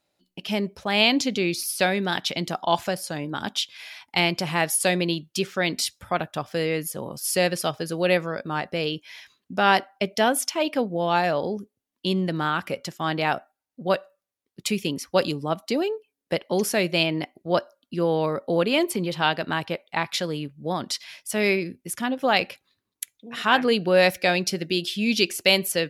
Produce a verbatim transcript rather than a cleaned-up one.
can plan to do so much and to offer so much and to have so many different product offers or service offers or whatever it might be. But it does take a while in the market to find out what two things, what you love doing, but also then what your audience and your target market actually want. So it's kind of like hardly worth going to the big, huge expense of